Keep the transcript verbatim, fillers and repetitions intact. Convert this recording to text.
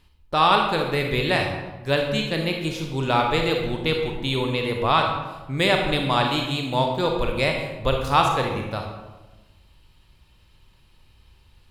ताल करदे बेल्लै गलती कन्नै किश गुलाबै दे बूह्टे पुट्टी ओड़ने दे बाद में अपने माली गी मौके उप्पर गै बर्खास्त करी दित्ता।